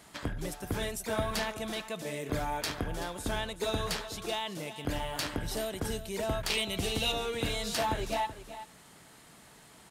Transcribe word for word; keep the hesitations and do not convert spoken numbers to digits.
Mister Flintstone, I can make a bedrock. When I was trying to go, she got naked now. And shorty took it off in the DeLorean. Shorty got